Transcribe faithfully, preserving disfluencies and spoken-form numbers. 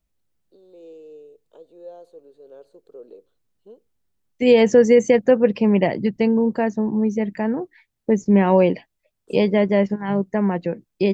le ayuda a solucionar su problema. ¿Mm? Sí, eso sí es cierto porque mira, yo tengo un caso muy cercano, pues mi abuela, y ella ya es una adulta mayor, y